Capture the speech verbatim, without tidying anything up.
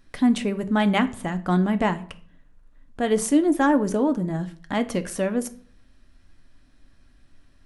country with my knapsack on my back. But as soon as I was old enough, I took service